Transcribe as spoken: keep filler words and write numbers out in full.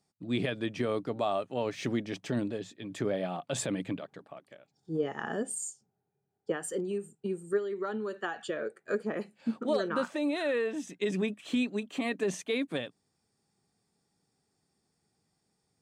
we had the joke about, well, should we just turn this into a, uh, a semiconductor podcast? Yes. Yes, and you've you've really run with that joke. Okay. Well, the thing is, is we keep we can't escape it.